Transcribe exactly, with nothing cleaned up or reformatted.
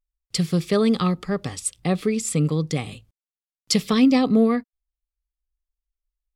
to fulfilling our purpose every single day. To find out more,